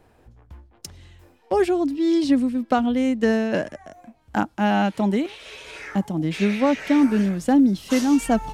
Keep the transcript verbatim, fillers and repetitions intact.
Aujourd'hui, je vais vous parler de... Ah, ah, attendez, attendez, je vois qu'un de nos amis félins s'approche.